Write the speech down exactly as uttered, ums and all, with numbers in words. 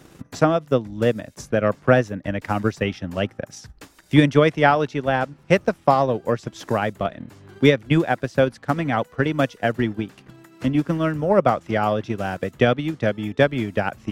some of the limits that are present in a conversation like this. If you enjoy Theology Lab, hit the follow or subscribe button. We have new episodes coming out pretty much every week. And you can learn more about Theology Lab at w w w dot theology lab dot com.